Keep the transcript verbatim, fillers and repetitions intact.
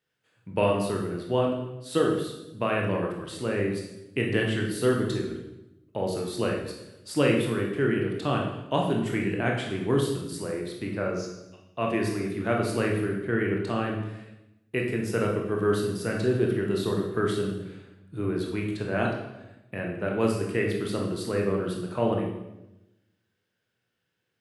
Bond servant is what? Serfs, by and large, were slaves. Indentured servitude, also slaves. Slaves for a period of time, often treated actually worse than slaves because obviously, if you have a slave for a period of time, it can set up a perverse incentive if you're the sort of person who is weak to that. And that was the case for some of the slave owners in the colony.